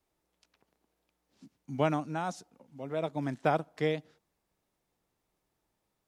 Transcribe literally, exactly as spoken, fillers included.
Bueno, nada, volver a comentar que